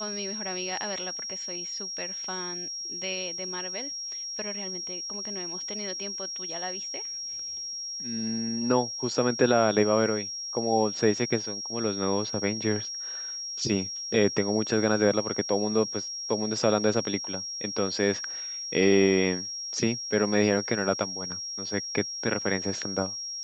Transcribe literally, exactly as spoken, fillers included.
con mi mejor amiga a verla porque soy súper fan de, de Marvel, pero realmente como que no hemos tenido tiempo. ¿Tú ya la viste? Mm, No, justamente la, la iba a ver hoy. Como se dice que son como los nuevos Avengers. Sí, eh, tengo muchas ganas de verla porque todo el mundo, pues, todo el mundo está hablando de esa película. Entonces, eh, sí, pero me dijeron que no era tan buena. No sé qué te referencias te han dado.